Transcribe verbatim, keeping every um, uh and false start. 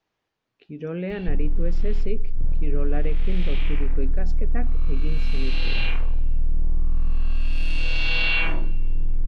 Kirolean aritu ez ezik, kirolarekin loturiko ikasketak egin zenituen.